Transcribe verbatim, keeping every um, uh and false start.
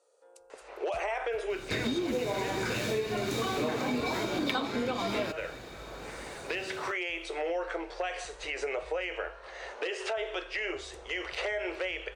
What happens with you when you mix it? This creates more complexities in the flavor. This type of juice, you can vape